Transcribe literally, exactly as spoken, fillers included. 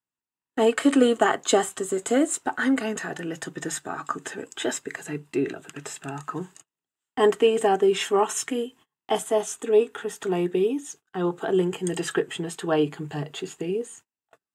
I could leave that just as it is, but I'm going to add a little bit of sparkle to it, just because I do love a bit of sparkle. And these are the Swarovski S S three Crystal O Bs. I will put a link in the description as to where you can purchase these.